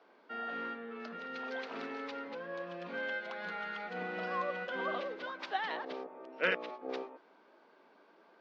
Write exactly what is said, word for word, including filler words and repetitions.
Oh, no, not that.